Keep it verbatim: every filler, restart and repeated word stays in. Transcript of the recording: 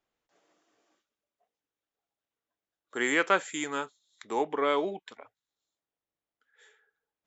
привет афина доброе утро